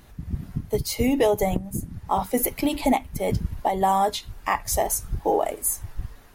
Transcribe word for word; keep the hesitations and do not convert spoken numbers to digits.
The two buildings are physically connected by large access hallways.